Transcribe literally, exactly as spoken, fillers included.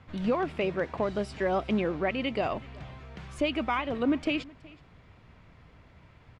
your favorite cordless drill and you're ready to go. Say goodbye to limitation.